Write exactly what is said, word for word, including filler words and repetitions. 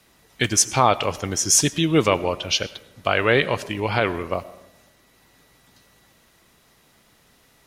It is part of the Mississippi River watershed, by way of the Ohio River.